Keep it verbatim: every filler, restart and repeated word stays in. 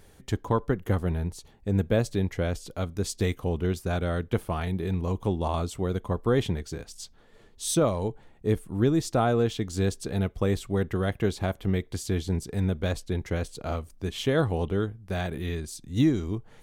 to corporate governance in the best interests of the stakeholders that are defined in local laws where the corporation exists. So, if Really Stylish exists in a place where directors have to make decisions in the best interests of the shareholder, that is you,